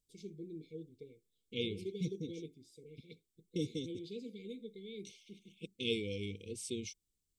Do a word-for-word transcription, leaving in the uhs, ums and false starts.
شوف البن المحوج بتاعي ايوه كده له كواليتي الصراحه. انا مش هصرف عليكم كمان. ايوه ايوه بس